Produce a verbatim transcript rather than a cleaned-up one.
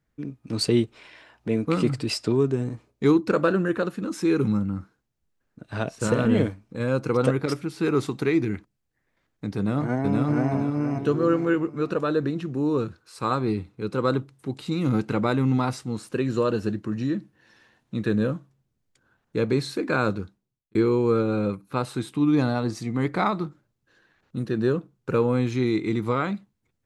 Não sei bem o que que Ah, tu estuda. eu trabalho no mercado financeiro, mano. Ah, Sabe? sério? É, eu Tu trabalho no tá- mercado financeiro, eu sou trader, entendeu? Ah, Então meu, meu, meu trabalho é bem de boa, sabe? Eu trabalho pouquinho, eu trabalho no máximo uns três horas ali por dia, entendeu? E é bem sossegado. Eu ah, faço estudo e análise de mercado, entendeu? Para onde ele vai.